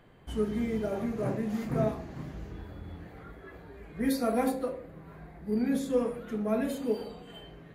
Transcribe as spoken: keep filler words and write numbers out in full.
स्वर्गीय राजीव गांधी जी का बीस अगस्त उन्नीस सौ चौवालीस को